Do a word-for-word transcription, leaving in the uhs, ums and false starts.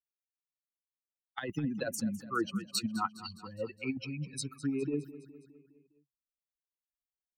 I think that that's an encouragement to not dread aging as a creative.